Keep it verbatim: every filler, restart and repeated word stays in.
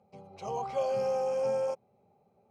Talking.